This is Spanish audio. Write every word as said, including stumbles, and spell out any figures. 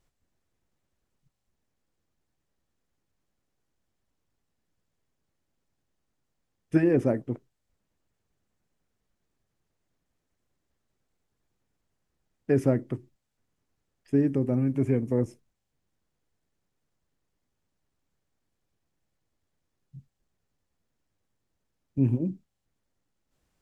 Sí, exacto. Exacto. Sí, totalmente cierto eso. Ujú.